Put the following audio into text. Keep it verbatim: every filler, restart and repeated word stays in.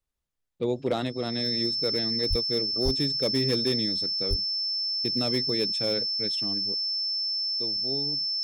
तो वो पुराने पुराने यूज कर रहे होंगे, तो फिर वो चीज़ कभी हेल्दी नहीं हो सकता, कितना भी कोई अच्छा रेस्टोरेंट हो। तो वो